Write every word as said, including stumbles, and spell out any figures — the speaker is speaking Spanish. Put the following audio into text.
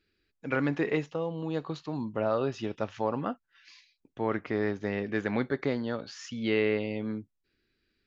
Realmente he estado muy acostumbrado de cierta forma porque desde, desde muy pequeño sí he